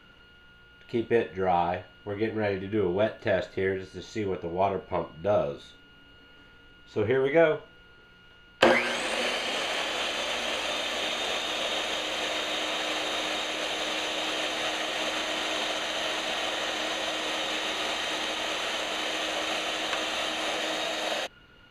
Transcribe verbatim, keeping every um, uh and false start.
to keep it dry. We're getting ready to do a wet test here just to see what the water pump does. So here we go.